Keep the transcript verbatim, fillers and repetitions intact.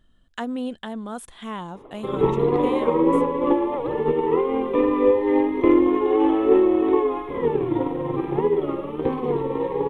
I mean, I must have a hundred pounds.